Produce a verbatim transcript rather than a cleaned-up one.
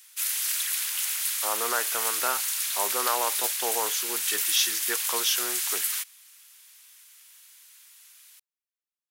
Анын айтымында, алдын ала топтолгон суу жетишсиздик кылышы мүмкүн.